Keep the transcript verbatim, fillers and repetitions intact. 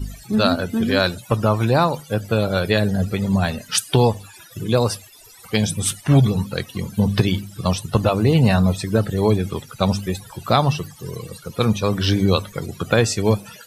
Да, mm-hmm. это реальность. Подавлял, это реальное понимание, что являлось, конечно, спудом таким внутри, потому что подавление, оно всегда приводит вот к тому, что есть такой камушек, с которым человек живет, как бы пытаясь его